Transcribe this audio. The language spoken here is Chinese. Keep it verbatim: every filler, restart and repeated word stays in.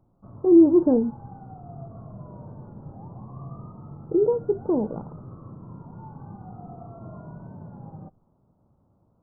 那你也不可能，应该是够了。